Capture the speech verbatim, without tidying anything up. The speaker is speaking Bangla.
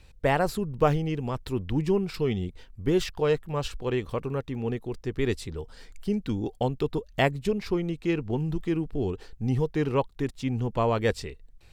প্যারাশুট বাহিনীর মাত্র দুজন সৈনিক বেশ কয়েক মাস পরে ঘটনাটি মনে করতে পেরেছিল, কিন্তু অন্তত একজন সৈনিকের বন্দুকের উপর নিহতের রক্তের চিহ্ন পাওয়া গেছে।